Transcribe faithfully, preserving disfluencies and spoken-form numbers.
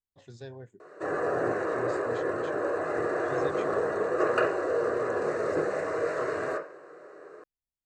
معرفش ازاي وافق. خلاص ماشي ماشي. عايز امشي.